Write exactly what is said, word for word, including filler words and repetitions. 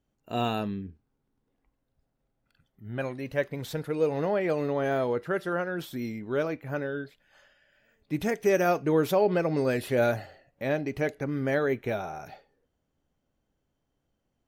Um, metal detecting Central Illinois, Illinois, Iowa treasure hunters, the relic hunters, detected outdoors all metal militia, and Detect America.